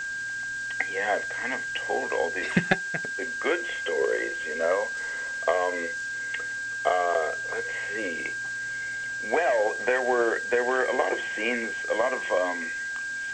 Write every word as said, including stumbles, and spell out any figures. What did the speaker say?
yeah, I've kind of told all these the good stories, you know. Um, uh, let's see. Well, there were there were a lot of scenes, a lot of um,